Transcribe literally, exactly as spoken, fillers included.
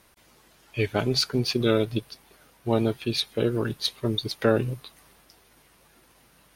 Evans considered it one of his favorites from this period.